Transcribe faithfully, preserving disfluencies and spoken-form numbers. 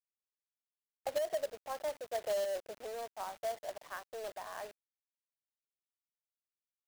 I feel like the podcast is like a continual process of hacking a bag